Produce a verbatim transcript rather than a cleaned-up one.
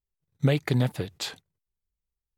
Make an effort.